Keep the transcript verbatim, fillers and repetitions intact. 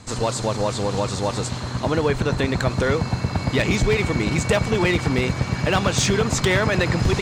Just watch this, watch this, watch this, watch this, watch this. I'm gonna wait for the thing to come through. Yeah, he's waiting for me. He's definitely waiting for me. And I'm gonna shoot him, scare him, and then complete the